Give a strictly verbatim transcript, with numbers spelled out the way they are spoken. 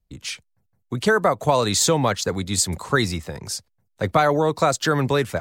We care about quality so much that we do some crazy things, like buy a world-class German blade fab.